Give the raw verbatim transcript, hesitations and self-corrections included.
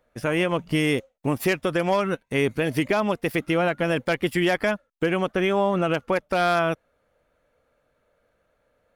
Sabíamos que con cierto temor eh, planificamos este festival acá en el Parque Chuyaca, pero hemos tenido una respuesta